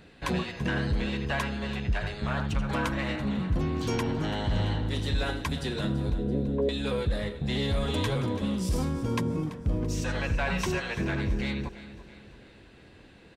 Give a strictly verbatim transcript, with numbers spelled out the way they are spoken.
Militant, military, military, match up my head. Mm-hmm. Vigilant, vigilant, below like day on your piece. Cemetery, cemetery, keep